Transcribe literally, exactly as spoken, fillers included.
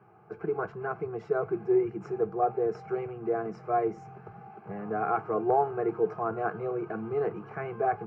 There's pretty much nothing Michel could do. You could see the blood there streaming down his face. And uh, after a long medical timeout, nearly a minute, he came back and